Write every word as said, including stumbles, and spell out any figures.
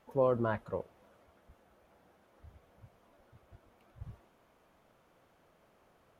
Quad macro.